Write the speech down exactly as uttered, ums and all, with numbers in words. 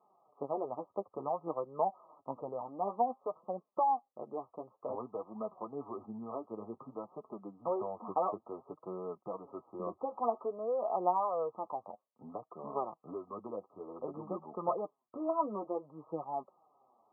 C'est vrai, elle respecte l'environnement, donc elle est en avance sur son temps, la Birkenstock. Oui, bah vous m'apprenez, vous ignorez qu'elle avait plus d'un siècle d'existence, oui. cette, cette, cette euh, paire de chaussures. Mais telle qu'on la connaît, elle a euh, cinquante ans. D'accord. Voilà. Le modèle actuel. Exactement. Il y a plein de modèles différents.